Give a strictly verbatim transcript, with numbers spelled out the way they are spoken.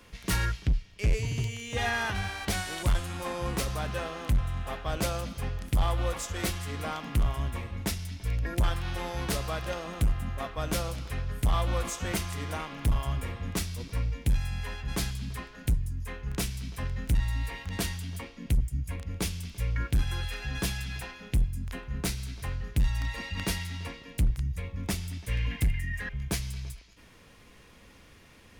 Hey, yeah. One more rubber dub, Papa love, forward straight till I'm morning. One more rubber dub, Papa love, forward straight till I'm morning.